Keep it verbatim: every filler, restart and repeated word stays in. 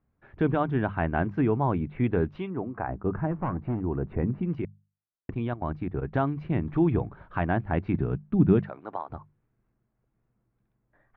这标志着海南自由贸易区的金融改革开放进入了全新阶段。听央广记者张倩、朱勇、海南台记者杜德成的报道。